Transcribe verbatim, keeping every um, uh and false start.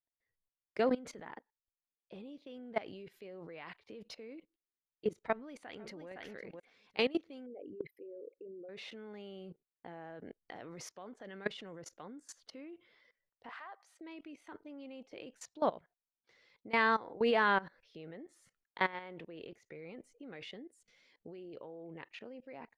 Go into that. Anything that you feel reactive to is probably something to work through. Anything that you feel emotionally um, a response, an emotional response to, perhaps maybe something you need to explore. Now, we are humans and we experience emotions. We all naturally react